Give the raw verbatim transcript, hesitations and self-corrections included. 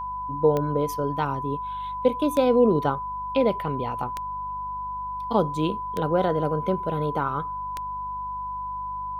bombe, soldati, perché si è evoluta ed è cambiata. Oggi la guerra della contemporaneità